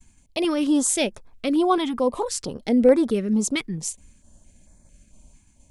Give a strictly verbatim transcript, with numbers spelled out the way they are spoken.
Anyway, he's sick, and he wanted to go coasting, and Birdie gave him his mittens.